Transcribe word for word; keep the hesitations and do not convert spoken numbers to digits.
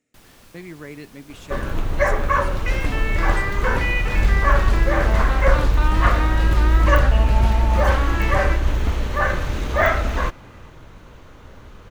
Maybe rate it, maybe share it.